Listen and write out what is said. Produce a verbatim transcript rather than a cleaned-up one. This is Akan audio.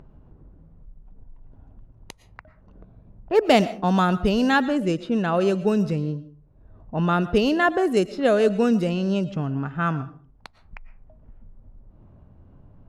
Iben Ọmampanyin Abezekyi na oyɛ Gonjanyi. Ọmampanyin Abezekyi a oyɛ Gonjanyi nye John Mahama.